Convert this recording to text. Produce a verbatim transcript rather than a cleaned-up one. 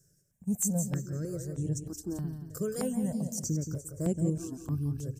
Nic nowego, jeżeli rozpocznę kolejny odcinek od tego, że powiem, że